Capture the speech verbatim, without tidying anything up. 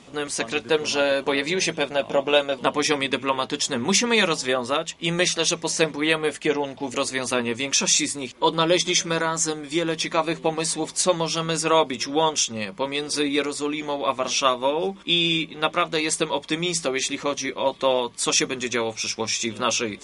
żadnym sekretem, że pojawiły się pewne problemy na poziomie dyplomatycznym. Musimy je rozwiązać i myślę, że postępujemy w kierunku w rozwiązania większości z nich. Odnaleźliśmy razem wiele ciekawych pomysłów, co możemy zrobić łącznie pomiędzy Jerozolimą a Warszawą i naprawdę jestem optymistą, jeśli chodzi o to, co się będzie działo w przyszłości w naszej